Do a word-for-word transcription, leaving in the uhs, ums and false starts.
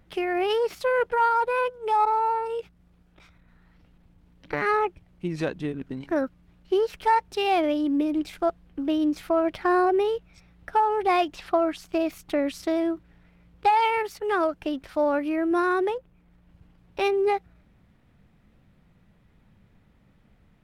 Curator brought a knife. And he's got jelly beans. Oh, he's got jelly beans for, beans for Tommy, cold eggs for Sister Sue. There's an orchid for your mommy. And the